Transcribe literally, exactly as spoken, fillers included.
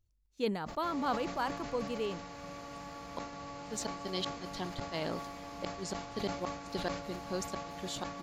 என் அப்பா அம்மாவை பார்க்க போகிறேன். The assassination attempt failed. It resulted in Watts developing post-electroshock